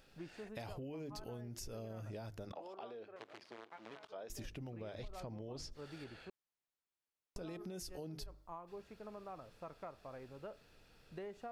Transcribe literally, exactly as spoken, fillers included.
erholt und äh, ja, dann auch alle wirklich so mitreißt. Die Stimmung war echt famos. Erlebnis und